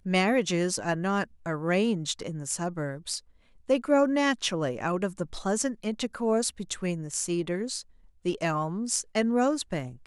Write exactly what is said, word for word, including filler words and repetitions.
Marriages are not arranged in the suburbs. They grow naturally out of the pleasant intercourse between the cedars, the elms, and Rosebank.